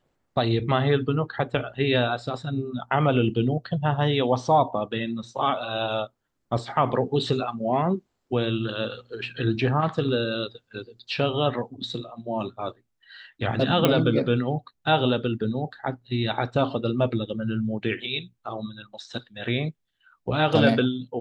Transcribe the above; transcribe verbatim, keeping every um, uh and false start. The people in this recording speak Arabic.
طيب، ما هي البنوك حتى هي اساسا عمل البنوك انها هي وساطه بين صا- آه، اصحاب رؤوس الاموال والجهات اللي تشغل رؤوس الاموال هذه. يعني طب ما اغلب هي. البنوك اغلب البنوك حت- هي حتاخذ المبلغ من المودعين او من المستثمرين. واغلب تمام. ال...